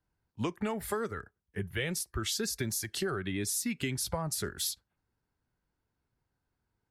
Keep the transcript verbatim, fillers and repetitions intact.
Look no further. Advanced Persistent Security is seeking sponsors.